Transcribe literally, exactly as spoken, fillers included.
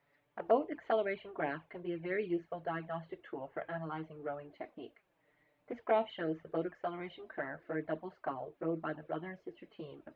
A boat acceleration graph can be a very useful diagnostic tool for analyzing rowing technique. This graph shows the boat acceleration curve for a double scull rowed by the brother and sister team of